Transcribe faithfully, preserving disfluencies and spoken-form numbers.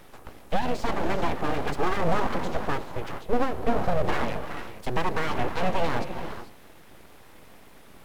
eighty-seven Midnight Chronicles, my welcome to the Funk Features. We weren't built for the diet. It's a better brand than anything else.